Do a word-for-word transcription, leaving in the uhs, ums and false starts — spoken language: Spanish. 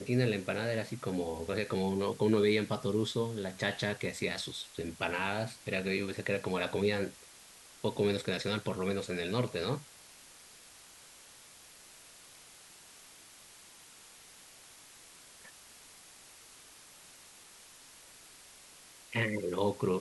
Argentina la empanada era así como, o sea, como uno, como uno veía en Patoruso, la chacha que hacía sus empanadas, era que yo pensé que era como la comida poco menos que nacional, por lo menos en el norte, ¿no? Ah, el locro.